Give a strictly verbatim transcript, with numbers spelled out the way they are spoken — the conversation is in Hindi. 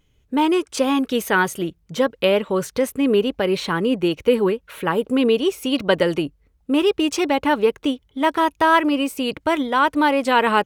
मैंने चैन की सांस ली जब एयर होस्टेस ने मेरी परेशानी देखते हुए फ्लाइट में मेरी सीट बदल दी। मेरे पीछे बैठा व्यक्ति लगातार मेरी सीट पर लात मारे जा रहा था।